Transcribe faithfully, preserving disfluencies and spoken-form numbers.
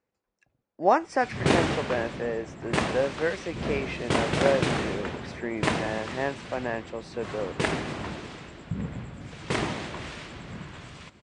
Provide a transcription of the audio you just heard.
One such potential benefit is the diversification of revenue streams and enhanced financial stability.